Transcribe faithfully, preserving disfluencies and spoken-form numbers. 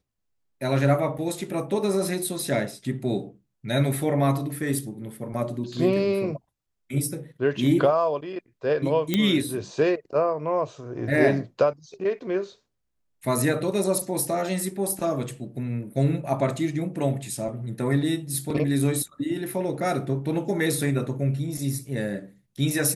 ela gerava post para todas as redes sociais, tipo, né, no formato do Facebook, no formato do Twitter, no Sim, formato do Insta, e, vertical ali, até e nove por isso, dezesseis e tal. Nossa, ele ele é, tá desse jeito mesmo. fazia todas as postagens e postava, tipo, com, com, a partir de um prompt, sabe? Então ele Sim. disponibilizou isso aí e ele falou, cara, tô, tô no começo ainda, tô com quinze é, quinze